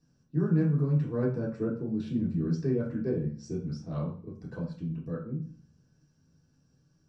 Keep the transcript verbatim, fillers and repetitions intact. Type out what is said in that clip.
"You're never going to ride that dreadful machine of yours day after day," said Miss Howe of the costume department.